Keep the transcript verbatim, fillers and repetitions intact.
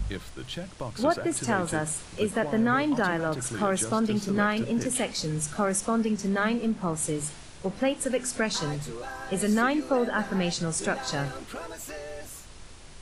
If the checkbox is What this tells us is that the nine dialogues corresponding to nine intersections corresponding to nine impulses, or plates of expression, is a nine-fold affirmational structure.